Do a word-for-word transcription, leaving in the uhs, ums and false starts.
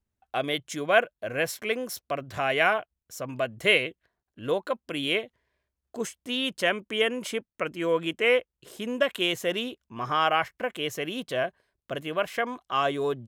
अमेच्युवर् रेस्लिङ्ग् स्पर्धाया सम्बद्धे लोकप्रिये कुश्तीचैम्पियन्शिप्प्रतियोगिते हिन्दकेसरी महाराष्ट्रकेसरी च प्रतिवर्षम् आयोज्यन्ते।